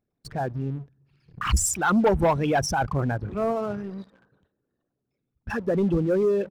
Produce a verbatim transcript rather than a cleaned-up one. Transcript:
کردیم اصلا با واقعیت سرکار نداریم. بعد در این دنیای